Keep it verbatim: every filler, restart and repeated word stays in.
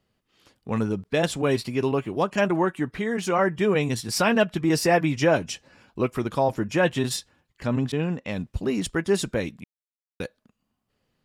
One of the best ways to get a look at what kind of work your peers are doing is to sign up to be a Savvy Judge. Look for the call for judges coming soon, and please participate.